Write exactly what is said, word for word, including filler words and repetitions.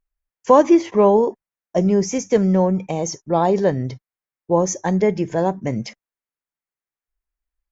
For this role, a new system known as Ryland was under development.